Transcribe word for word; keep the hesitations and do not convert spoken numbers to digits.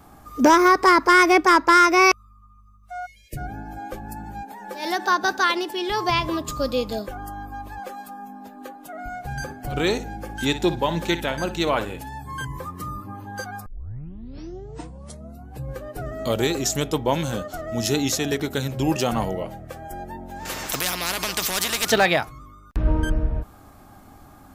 वाह पापा आ गए, पापा आ गए। चलो पापा पानी पी लो, बैग मुझको दे दो। अरे ये तो बम के टाइमर की आवाज है। अरे इसमें तो बम है, मुझे इसे लेकर कहीं दूर जाना होगा। अबे हमारा बम तो फौजी लेके चला गया।